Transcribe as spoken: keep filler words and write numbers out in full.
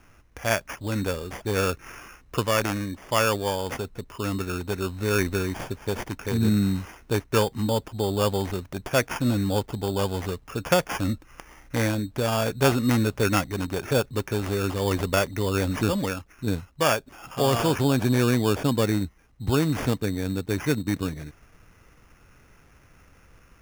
patch windows. They're providing firewalls at the perimeter that are very, very sophisticated. Mm. They've built multiple levels of detection and multiple levels of protection. And uh, it doesn't mean that they're not going to get hit, because there's always a backdoor in sure. somewhere. Yeah. But uh, or social engineering where somebody brings something in that they shouldn't be bringing.